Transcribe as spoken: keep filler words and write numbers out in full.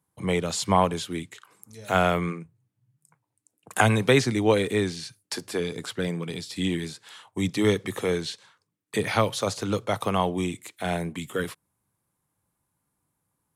made us smile this week. Yeah. Um, and basically what it is, to, to explain what it is to you, is we do it because it helps us to look back on our week and be grateful